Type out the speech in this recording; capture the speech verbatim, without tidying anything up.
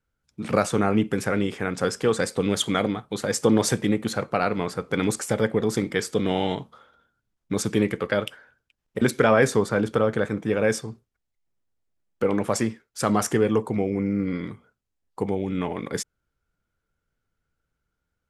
razonaran y pensaran y dijeran, ¿sabes qué? O sea, esto no es un arma, o sea, esto no se tiene que usar para arma, o sea, tenemos que estar de acuerdo en que esto no, no se tiene que tocar. Él esperaba eso, o sea, él esperaba que la gente llegara a eso, pero no fue así. O sea, más que verlo como un, como un no, no es.